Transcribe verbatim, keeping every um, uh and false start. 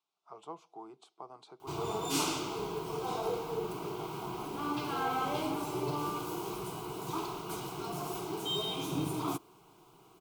Els ous cuits poden ser conservats.